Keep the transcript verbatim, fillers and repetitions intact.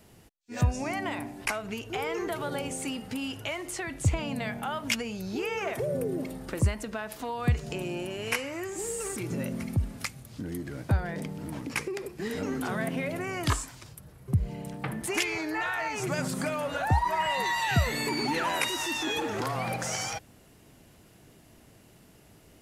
The winner of the N double A C P Entertainer of the Year, presented by Ford, is... You do it. No, you do it. All right. All right, here it is. D-Nice! Let's go, let's go! Yes, Bronx.